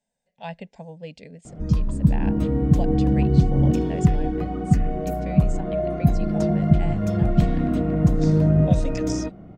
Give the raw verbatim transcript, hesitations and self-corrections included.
I could probably do with some tips about what to reach for in those moments if food is something that brings you comfort and nourishment. I think it's